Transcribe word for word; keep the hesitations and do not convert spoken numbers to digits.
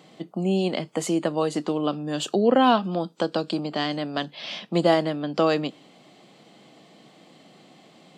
niin, että siitä voisi tulla myös ura, mutta toki mitä enemmän, mitä enemmän toimi